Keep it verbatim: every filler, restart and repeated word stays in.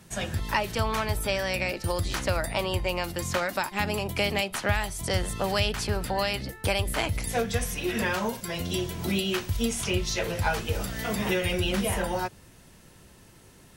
Like, I don't want to say like I told you so or anything of the sort, but having a good night's rest is a way to avoid getting sick. So just so you know, Mikey, we he staged it without you. Okay. You know what I mean? Yeah. So we'll have